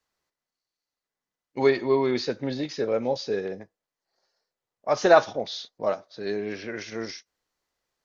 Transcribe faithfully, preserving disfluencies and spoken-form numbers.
Oui, oui, oui, oui, cette musique, c'est vraiment, c'est, ah, c'est la France. Voilà. C'est, je, je,